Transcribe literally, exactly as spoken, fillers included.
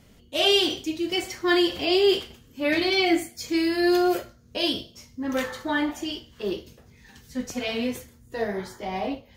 Eight. Did you guess twenty-eight? Here it is. Two, eight. Number twenty-eight. So today is Thursday.